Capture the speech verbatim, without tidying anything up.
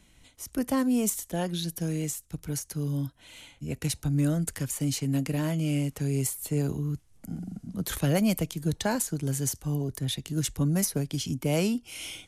Z płytami jest tak, że to jest po prostu jakaś pamiątka, w sensie nagranie, to jest utrwalenie takiego czasu dla zespołu, też jakiegoś pomysłu, jakiejś idei.